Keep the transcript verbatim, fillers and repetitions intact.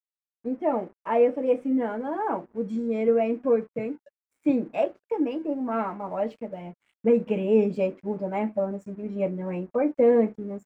Então, aí eu falei assim: "Não, não, não, o dinheiro é importante, sim". É que também tem uma uma lógica da da igreja e tudo, né, falando assim que o dinheiro não é importante, não